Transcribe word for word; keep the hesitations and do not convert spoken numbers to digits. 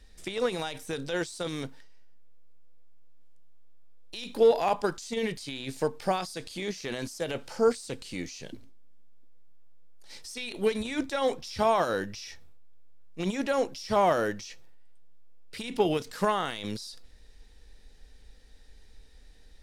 feeling like that there's some equal opportunity for prosecution instead of persecution. See, when you don't charge, when you don't charge people with crimes,